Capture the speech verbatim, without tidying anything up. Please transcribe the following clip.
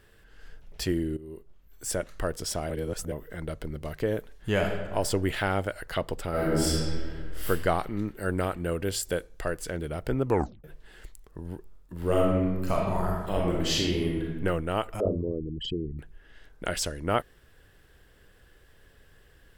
to set parts aside so they don't end up in the bucket. Yeah. Also, we have a couple times forgotten or not noticed that parts ended up in the bucket. R- run cut more on the machine. No, not run more on the machine. Uh, sorry, not